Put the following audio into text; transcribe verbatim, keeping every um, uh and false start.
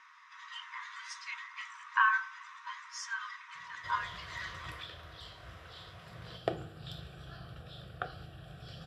The article